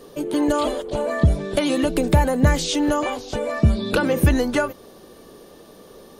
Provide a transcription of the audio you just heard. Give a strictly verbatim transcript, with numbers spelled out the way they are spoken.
You know, and you're looking kinda nice, you know. Got me feeling your